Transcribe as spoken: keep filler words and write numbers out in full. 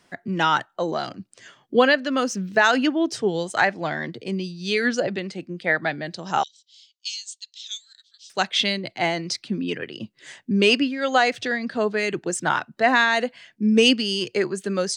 not alone. One of the most valuable tools I've learned in the years I've been taking care of my mental health is the power of reflection and community. Maybe your life during COVID was not bad. Maybe it was the most